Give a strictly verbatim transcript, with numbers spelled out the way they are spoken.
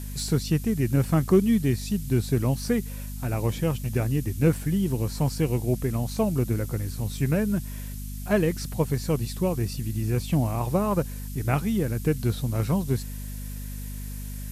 Société des Neuf Inconnus décide de se lancer à la recherche du dernier des neuf livres censés regrouper l'ensemble de la connaissance humaine. Alex, professeur d'histoire des civilisations à Harvard, et Marie à la tête de son agence de